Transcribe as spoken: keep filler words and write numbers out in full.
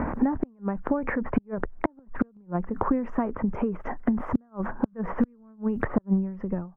Nothing in my four trips to Europe ever thrilled me like the queer sights and tastes and smells of those three warm weeks seven years ago.